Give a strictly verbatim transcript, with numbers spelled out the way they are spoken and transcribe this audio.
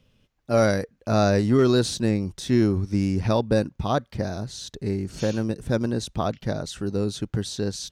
All right. Uh, you are listening to the Hellbent Podcast, a femi- feminist podcast for those who persist